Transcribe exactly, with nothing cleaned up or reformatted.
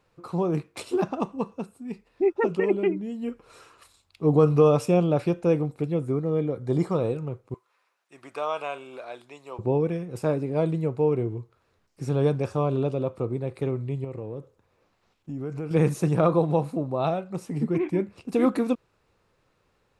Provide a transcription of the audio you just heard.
como de esclavos, así, a todos los niños. O cuando hacían la fiesta de cumpleaños de uno de los, del hijo de Hermes, po. Invitaban al, al niño pobre, o sea, llegaba el niño pobre, po, que se le habían dejado en la lata las propinas, que era un niño robot. Y bueno, les enseñaba cómo fumar, no sé qué cuestión. De hecho, había un capítulo